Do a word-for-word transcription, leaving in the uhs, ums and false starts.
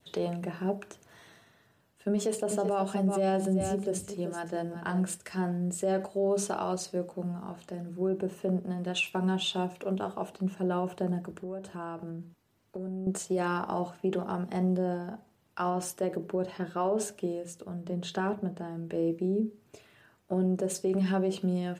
stehen gehabt. Für mich ist das aber auch ein sehr sensibles Thema, denn Angst kann sehr große Auswirkungen auf dein Wohlbefinden in der Schwangerschaft und auch auf den Verlauf deiner Geburt haben. Und ja, auch wie du am Ende aus der Geburt herausgehst und den Start mit deinem Baby. Und deswegen habe ich mir